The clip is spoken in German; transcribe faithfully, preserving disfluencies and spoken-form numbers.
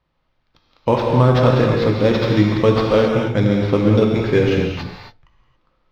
Oftmals hat er im Vergleich zu den Kreuzbalken einen verminderten Querschnitt.